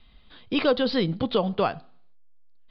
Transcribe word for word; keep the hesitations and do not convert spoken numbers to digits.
一个就是你不中断，